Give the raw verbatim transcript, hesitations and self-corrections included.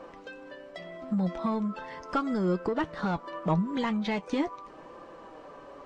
Một hôm, con ngựa của Bách Hợp bỗng lăn ra chết.